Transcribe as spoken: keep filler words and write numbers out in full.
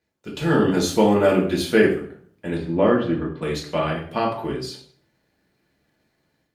The term has fallen out of disfavor and is largely replaced by pop quiz.